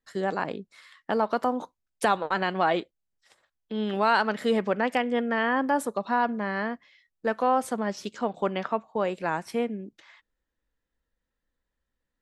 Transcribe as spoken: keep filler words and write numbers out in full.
คืออะไร แล้วเราก็ต้องจำอันนั้นไว้ อืมว่ามันคือเหตุผลด้านการเงินนะด้านสุขภาพนะแล้วก็สมาชิกของคนในครอบครัวอีกล่ะเช่น